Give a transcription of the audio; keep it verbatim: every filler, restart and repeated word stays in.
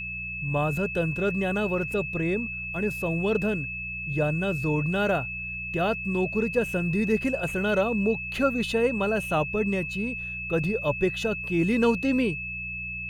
माझं तंत्रज्ञानावरचं प्रेम आणि संवर्धन यांना जोडणारा, त्यात नोकरीच्या संधीदेखील असणारा मुख्य विषय मला सापडण्याची कधी अपेक्षा केली नव्हती मी.